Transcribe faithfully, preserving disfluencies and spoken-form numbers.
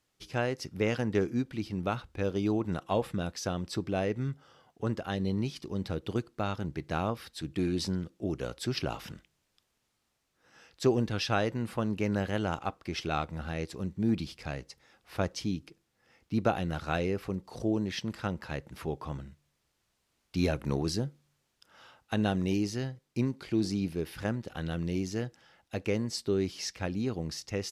während der üblichen Wachperioden aufmerksam zu bleiben und einen nicht unterdrückbaren Bedarf zu dösen oder zu schlafen. Zu unterscheiden von genereller Abgeschlagenheit und Müdigkeit, Fatigue, die bei einer Reihe von chronischen Krankheiten vorkommen. Diagnose: Anamnese inklusive Fremdanamnese, ergänzt durch Skalierungstests